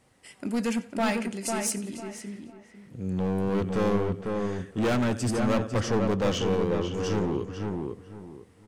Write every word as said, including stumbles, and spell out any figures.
Будет даже пайка для всей семьи. Ну, это... Я на идти стендап пошел бы даже вживую.